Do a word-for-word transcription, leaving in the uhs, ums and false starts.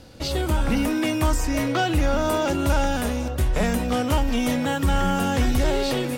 Nini ngo single your life, engolong inana, yeah.